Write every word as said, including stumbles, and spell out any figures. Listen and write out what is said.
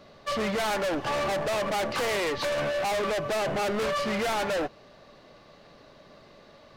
Luciano, about my cash, all about my Luciano.